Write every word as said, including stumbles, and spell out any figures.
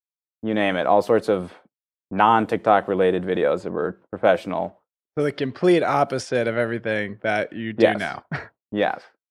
you name it, all sorts of non-TikTok related videos that were professional. So the complete opposite of everything that you do yes. now. Yes.